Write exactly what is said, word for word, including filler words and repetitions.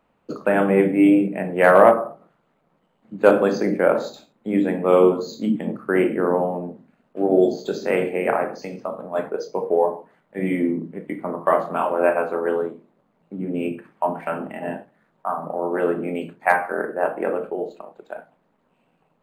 the ClamAV and Yara, definitely suggest using those. You can create your own rules to say, hey, I've seen something like this before. If you, if you come across malware that has a really unique function in it, um, or a really unique pattern that the other tools don't detect.